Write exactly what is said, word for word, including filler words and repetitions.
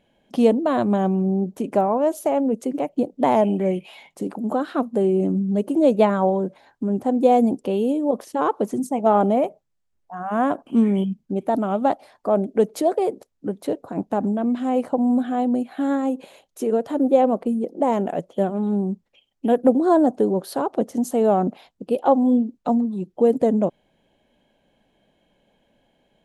Kiến mà mà chị có xem được trên các diễn đàn rồi, chị cũng có học từ mấy cái người giàu, mình tham gia những cái workshop ở trên Sài Gòn ấy. Đó, ừ, người ta nói vậy. Còn đợt trước ấy, đợt trước khoảng tầm năm hai không hai hai, chị có tham gia một cái diễn đàn ở um, nó đúng hơn là từ workshop ở trên Sài Gòn. Cái ông ông gì quên tên rồi.